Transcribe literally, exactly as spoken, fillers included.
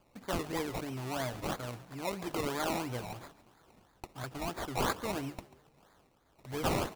because the other's in the way. So in order to get around this, I can actually spin this